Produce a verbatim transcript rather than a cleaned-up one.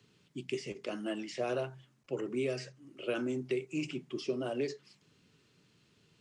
y que se canalizara por vías realmente institucionales